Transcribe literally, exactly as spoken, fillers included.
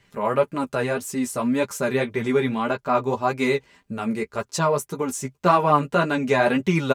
ಪ್ರಾಡಕ್ಟ್ನ ತಯಾರ್ಸಿ ಸಮ್ಯಕ್ ಸರ್ಯಾಗ್ ಡೆಲಿವರಿ ಮಾಡಕ್ಕಾಗೋ ಹಾಗೆ ನಮ್ಗೆ ಕಚ್ಚಾ ವಸ್ತುಗಳ್ ಸಿಗ್ತಾವ ಅಂತ ನಂಗ್ ಗ್ಯಾರಂಟಿ ಇಲ್ಲ.